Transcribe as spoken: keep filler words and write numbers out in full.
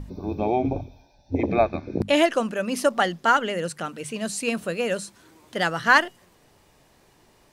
Fruta bomba y plátano. Es el compromiso palpable de los campesinos cienfuegueros, trabajar